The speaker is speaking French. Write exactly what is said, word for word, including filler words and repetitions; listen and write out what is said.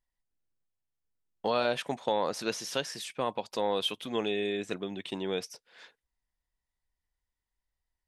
Ouais, je comprends. C'est bah, c'est vrai que c'est super important, euh, surtout dans les albums de Kanye West.